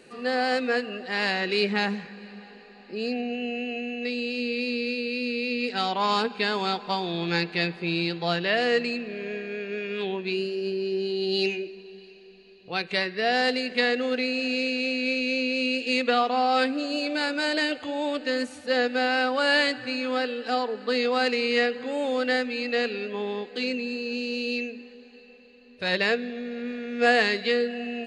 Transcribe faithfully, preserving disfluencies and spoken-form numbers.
من آلهة إني أراك وقومك في ضلال مبين وكذلك نري إبراهيم ملكوت السماوات والأرض وليكون من الموقنين فلما جن